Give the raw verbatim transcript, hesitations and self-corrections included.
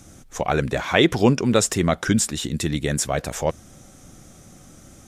vor allem der Hype rund um das Thema künstliche Intelligenz weiter fort.